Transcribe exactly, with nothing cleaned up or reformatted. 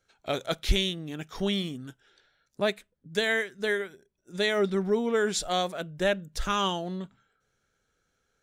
a, a king and a queen. Like, they're, they're, they are the rulers of a dead town